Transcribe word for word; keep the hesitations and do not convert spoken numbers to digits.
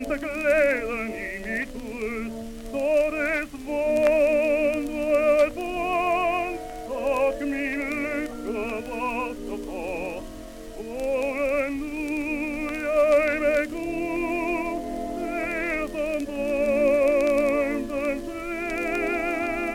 Glädjen i mitt hus, då dess våld var våld, och min lycka var så bra. Och nu jag med god, det som drömde